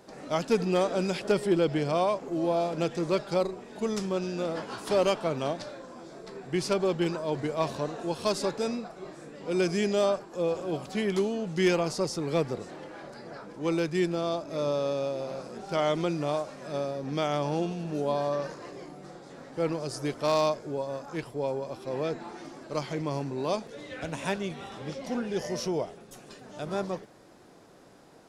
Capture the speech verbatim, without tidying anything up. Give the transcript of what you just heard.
اعتدنا أن نحتفل بها ونتذكر كل من فارقنا بسبب أو بآخر، وخاصة الذين اغتيلوا برصاص الغدر والذين تعاملنا معهم وكانوا أصدقاء وإخوة وأخوات رحمهم الله. أنحني بكل خشوع أمام